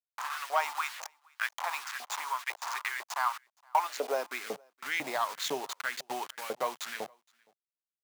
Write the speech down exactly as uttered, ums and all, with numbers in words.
on an away win at Kennington, two one victors at Erith Town. Holland's a Blair beat really out of sorts, Cray Sports by a goal to nil.